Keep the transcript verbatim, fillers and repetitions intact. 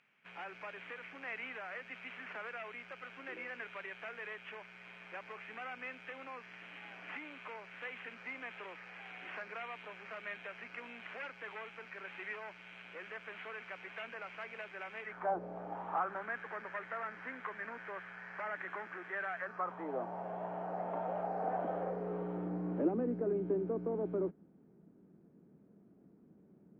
Al parecer es una herida, es difícil saber ahorita, pero es una herida en el parietal derecho de aproximadamente unos cinco, seis centímetros y sangraba profusamente, así que un fuerte golpe el que recibió el defensor, el capitán de las Águilas del América, al momento cuando faltaban cinco minutos para que concluyera el partido. El América lo intentó todo, pero